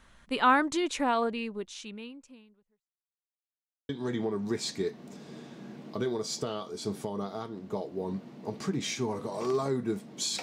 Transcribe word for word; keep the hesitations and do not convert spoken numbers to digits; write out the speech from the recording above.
The armed neutrality which she maintained with her... I didn't really want to risk it. I didn't want to start this and find out I hadn't got one. I'm pretty sure I got a load of